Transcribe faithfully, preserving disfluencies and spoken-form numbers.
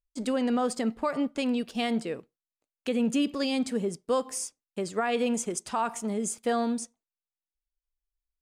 to doing the most important thing you can do, getting deeply into his books, his writings, his talks, and his films.